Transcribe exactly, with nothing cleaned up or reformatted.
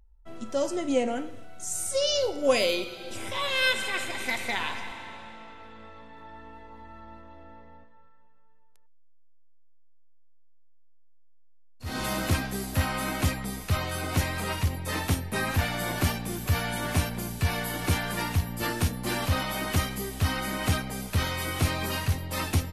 ¿Y todos me vieron? ¡Sí, güey! ¡Ja, ja, ja, ja, ja!